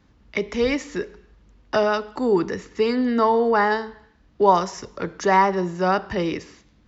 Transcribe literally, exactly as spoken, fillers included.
It is a good thing no one was around the place.